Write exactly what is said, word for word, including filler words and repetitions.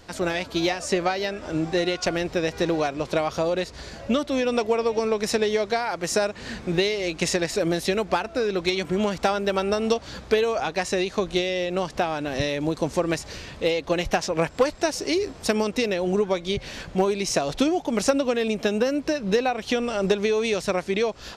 Una vez que ya se vayan derechamente de este lugar. Los trabajadores no estuvieron de acuerdo con lo que se leyó acá, a pesar de que se les mencionó parte de lo que ellos mismos estaban demandando, pero acá se dijo que no estaban eh, muy conformes eh, con estas respuestas y se mantiene un grupo aquí movilizado. Estuvimos conversando con el intendente de la región del Biobío, se refirió